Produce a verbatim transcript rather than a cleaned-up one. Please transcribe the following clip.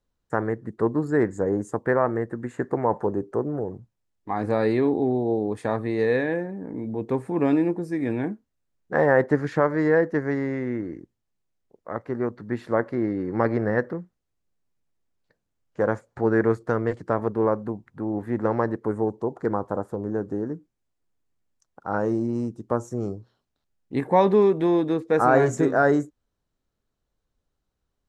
Pensamento de todos eles. Aí só pela mente o bicho ia tomar o poder de todo mundo. Mas aí o, o Xavier botou furando e não conseguiu, né? É, aí teve o Xavier, aí teve aquele outro bicho lá que, o Magneto, que era poderoso também, que tava do lado do, do vilão, mas depois voltou, porque mataram a família dele. Aí, tipo assim. E qual do, do- dos Aí, personagens se- do... aí